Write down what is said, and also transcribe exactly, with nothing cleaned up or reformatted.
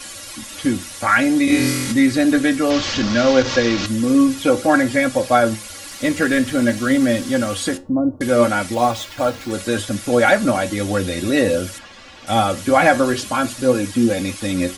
to find these, these individuals, to know if they've moved. So for an example, if I've entered into an agreement, you know, six months ago and I've lost touch with this employee, I have no idea where they live. Uh, do I have a responsibility to do anything if